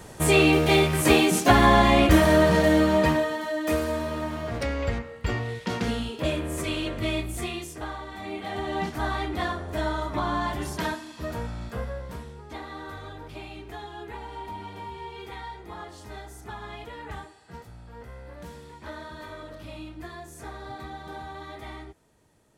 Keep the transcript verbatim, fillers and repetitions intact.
Itsy bitsy spider. The itsy bitsy spider climbed up the water spout. Down came the rain and washed the spider out. Out came the sun and